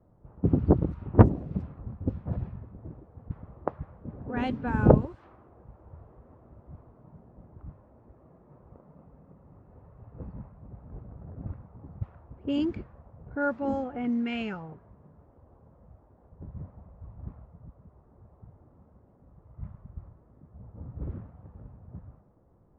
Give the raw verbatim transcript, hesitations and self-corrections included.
red bow, pink, purple, and male.